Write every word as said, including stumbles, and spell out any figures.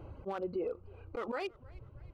want to do. But right